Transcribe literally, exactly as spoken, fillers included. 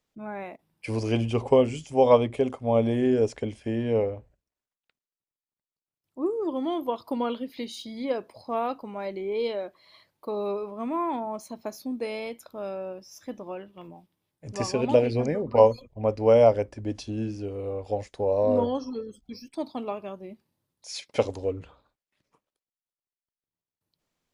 Ouais. Tu voudrais lui dire quoi? Juste voir avec elle comment elle est, euh, ce qu'elle fait. euh. Oui, oui, vraiment voir comment elle réfléchit, euh, pourquoi, comment elle est, euh, que- vraiment sa façon d'être, euh, ce serait drôle, vraiment. Et Voir t'essaierais de vraiment la quelqu'un raisonner ou pas? d'empathique. En mode ouais, arrête tes bêtises, euh, range-toi. Non, je, je suis juste en train de la regarder. Super drôle.